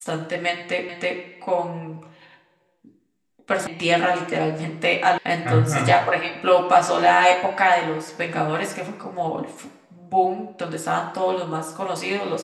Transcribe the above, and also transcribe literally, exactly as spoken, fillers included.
constantemente con personas en tierra, literalmente. Entonces ya, por ejemplo, pasó la época de los Vengadores, que fue como el boom, donde estaban todos los más conocidos, los